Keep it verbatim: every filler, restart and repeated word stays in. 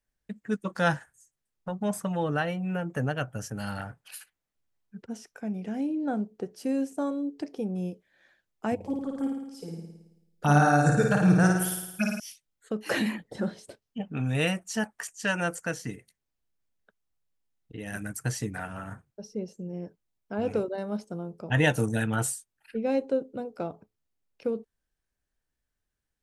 スクとか、そもそも ライン なんてなかったしな。確かに ライン なんて中さんの時に iPod Touch ああ、そっからやってました。めちゃくちゃ懐かしい。いや、懐かしいな。懐かしいですね。ありがとうございました。なんか、ありがとうございます。意外となんか、共